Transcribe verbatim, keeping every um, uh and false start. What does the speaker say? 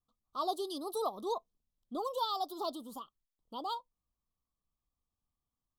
阿拉就人侬做老大，侬叫阿拉做啥就做啥，哪能？